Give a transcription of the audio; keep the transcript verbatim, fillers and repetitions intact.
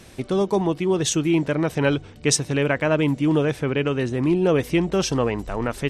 Y todo con motivo de su Día Internacional, que se celebra cada veintiuno de febrero desde mil novecientos noventa, una fecha